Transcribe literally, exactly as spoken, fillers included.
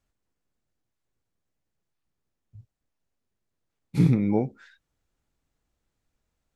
muốn